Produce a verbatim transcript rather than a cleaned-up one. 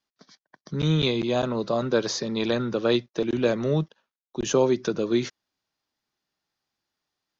Nii ei jäänud Andersenil enda väitel üle muud, kui soovitada võistkonnal